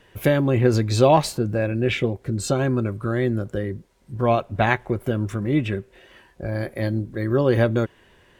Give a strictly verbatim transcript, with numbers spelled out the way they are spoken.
The family has exhausted that initial consignment of grain that they brought back with them from Egypt, uh, and they really have no